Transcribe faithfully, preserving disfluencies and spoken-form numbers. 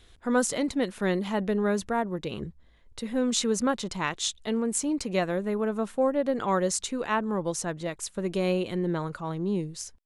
Her most intimate friend had been Rose Bradwardine, to whom she was much attached, and when seen together they would have afforded an artist two admirable subjects for the gay and the melancholy muse.